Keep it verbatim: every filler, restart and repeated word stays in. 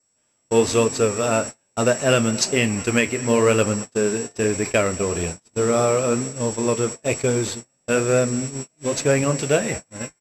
all sorts of uh, other elements in to make it more relevant to, to the current audience. There are an awful lot of echoes of um, what's going on today, right?